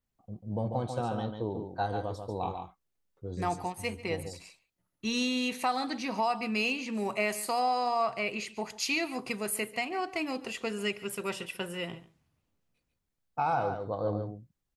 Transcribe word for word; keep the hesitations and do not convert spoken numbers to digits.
um bom condicionamento cardiovascular para os Não, com exercícios certeza. bons. E falando de hobby mesmo, é só é, esportivo que você tem ou tem outras coisas aí que você gosta de fazer? Ah, eu, eu